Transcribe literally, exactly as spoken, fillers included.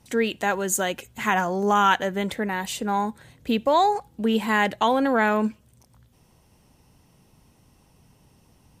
street that was like had a lot of international people. We had all in a row